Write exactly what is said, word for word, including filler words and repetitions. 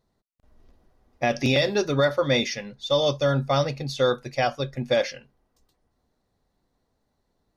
At the end of the Reformation, Solothurn finally conserved the Catholic confession.